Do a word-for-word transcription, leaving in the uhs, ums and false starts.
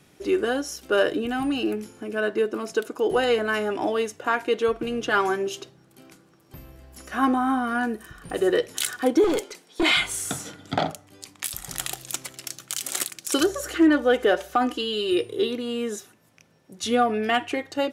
do this, but you know me, I gotta do it the most difficult way, and I am always package opening challenged. Come on, I did it. I did it. Yes. So this is kind of like a funky eighties geometric type